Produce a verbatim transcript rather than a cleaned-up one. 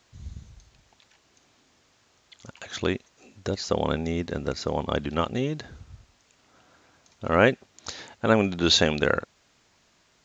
Actually, that's the one I need, and that's the one I do not need. All right, and I'm going to do the same there.